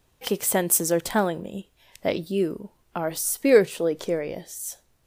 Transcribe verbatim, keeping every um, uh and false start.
psychic senses are telling me that you are spiritually curious.